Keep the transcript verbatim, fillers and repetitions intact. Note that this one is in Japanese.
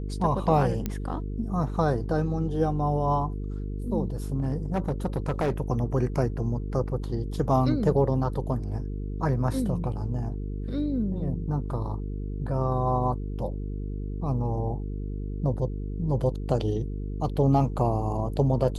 したあ、ことはあはい。るんですか？あ、はい。大文字山は、そううん。ですね。やっぱちょっと高いとこ登りたいと思ったとき、一番手うん。頃なとこにありましたかうん。らね。うえん。なんか、ガーッと、あの、登、登ったり、あとなんか、友達